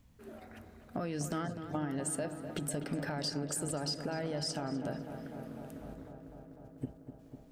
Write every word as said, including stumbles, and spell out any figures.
O yüzden maalesef bir takım karşılıksız aşklar yaşandı.